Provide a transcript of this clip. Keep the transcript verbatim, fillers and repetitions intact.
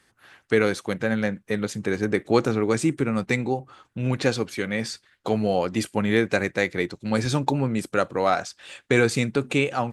pero descuentan en, la- en los intereses de cuotas o algo así, pero no tengo muchas opciones como disponibles de tarjeta de crédito. Como esas son como mis preaprobadas, pero siento que aun